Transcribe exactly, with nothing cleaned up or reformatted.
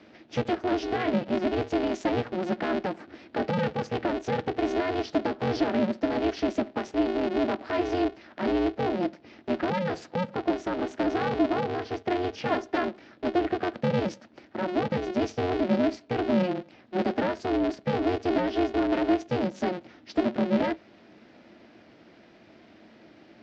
Чуть охлаждали и зрителей, и самих музыкантов, которые после концерта признали, что такой жары, установившейся в последние дни в Абхазии, они не помнят. Николай Носков, как он сам рассказал, бывал в нашей стране часто, но только как турист. Работать здесь ему довелось впервые. В этот раз он не успел выйти даже из номера гостиницы, чтобы прогулять